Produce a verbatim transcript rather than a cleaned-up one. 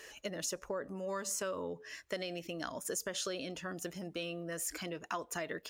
in their support more so than anything else, especially in terms of him being this kind of outsider